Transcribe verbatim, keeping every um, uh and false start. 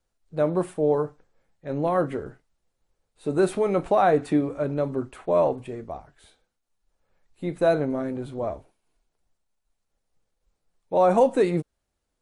number four, and larger. So this wouldn't apply to a number twelve J box. Keep that in mind as well. Well, I hope that you've